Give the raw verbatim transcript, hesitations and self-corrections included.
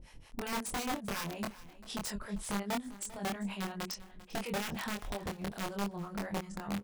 When on saying goodbye, he took her thin, slender hand. He could not help holding it a little longer in his own.